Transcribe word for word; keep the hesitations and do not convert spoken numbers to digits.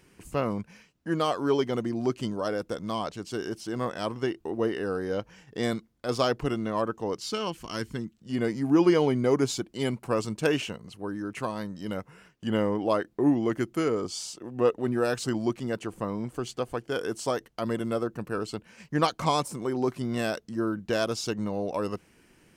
phone, you're not really going to be looking right at that notch. It's a, it's in an out-of-the-way area. And as I put in the article itself, I think, you know, you really only notice it in presentations where you're trying, you know, you know, like, ooh, look at this. But when you're actually looking at your phone for stuff like that, it's like I made another comparison. You're not constantly looking at your data signal or the